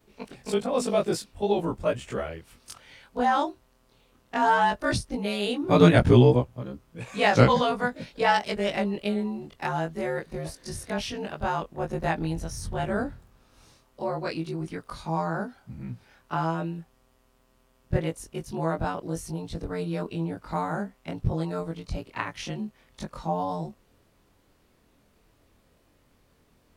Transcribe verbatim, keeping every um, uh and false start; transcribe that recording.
So tell us about this Pullover Pledge Drive. Well, uh, first the name. Oh, don't yeah, Pullover. Oh, no. Yeah, Pullover. Yeah, and and, and uh, there there's discussion about whether that means a sweater or what you do with your car. Mm-hmm. Um, but it's it's more about listening to the radio in your car and pulling over to take action, to call